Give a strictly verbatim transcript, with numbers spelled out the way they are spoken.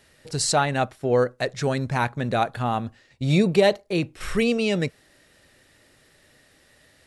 to sign up for at join pacman dot com. You get a premium